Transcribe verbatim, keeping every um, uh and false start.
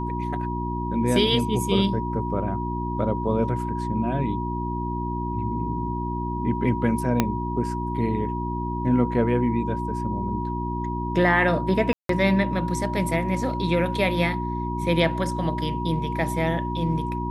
Tendría el Sí, sí, tiempo sí. perfecto para, para poder reflexionar y, y, y pensar en, pues, que, en lo que había vivido hasta ese momento. Claro, fíjate que yo también me, me puse a pensar en eso y yo lo que haría sería pues como que indicar,